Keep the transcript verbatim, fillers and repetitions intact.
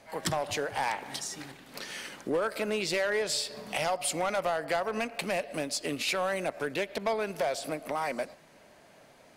Aquaculture Act. Work in these areas helps one of our government commitments, ensuring a predictable investment climate